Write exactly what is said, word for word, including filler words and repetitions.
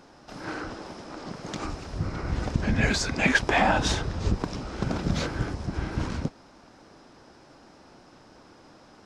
And there's the next pass.